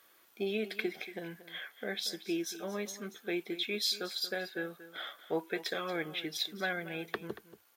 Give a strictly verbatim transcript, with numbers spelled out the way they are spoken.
The Yucatecan recipes always employ the juice of Seville or bitter oranges for marinating.